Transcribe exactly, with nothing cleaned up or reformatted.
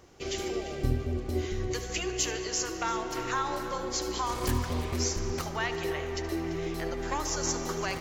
The future is about how those particles coagulate, and the process of coagulation